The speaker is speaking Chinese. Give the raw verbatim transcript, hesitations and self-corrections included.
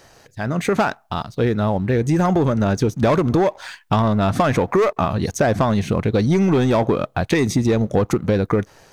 才能吃饭啊。所以呢，我们这个鸡汤部分呢就聊这么多，然后呢放一首歌啊，也再放一首这个英伦摇滚啊。这一期节目我准备的歌